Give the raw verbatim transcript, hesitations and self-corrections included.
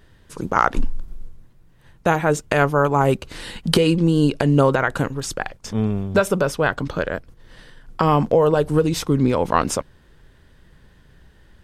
body that has ever like gave me a no that I couldn't respect. Mm. That's the best way I can put it. Um, or like really screwed me over on something.